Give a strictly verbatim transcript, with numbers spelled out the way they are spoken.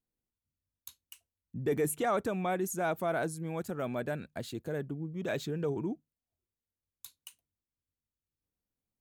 Da gaske a watan Maris za a fara azumin watan Ramadan a shekarar dubu biyu da ashirin da hudu?